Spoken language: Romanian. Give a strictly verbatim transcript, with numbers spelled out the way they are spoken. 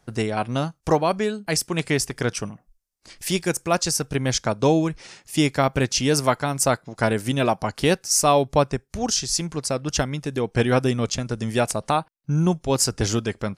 de iarnă, probabil ai spune că este Crăciunul. Fie că îți place să primești cadouri, fie că apreciezi vacanța cu care vine la pachet sau poate pur și simplu îți aduce aminte de o perioadă inocentă din viața ta, nu pot să te judec pentru